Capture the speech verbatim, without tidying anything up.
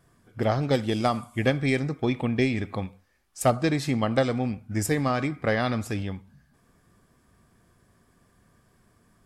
கிரகங்கள் எல்லாம் இடம்பெயர்ந்து போய்கொண்டே இருக்கும். சப்தரிஷி மண்டலமும் திசை மாறி பிரயாணம் செய்யும்.